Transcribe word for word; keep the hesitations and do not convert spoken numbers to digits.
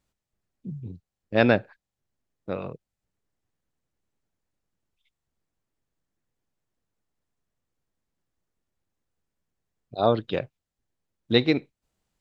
है ना। तो और क्या। लेकिन